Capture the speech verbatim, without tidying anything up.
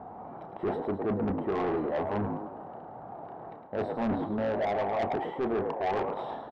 just a good majority of them. This one's made out of like a sugar quartz.